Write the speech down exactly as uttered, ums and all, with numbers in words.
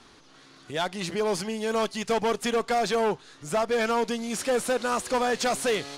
Jak již bylo zmíněno, tito borci dokážou zaběhnout i nízké sedmnáctkové časy.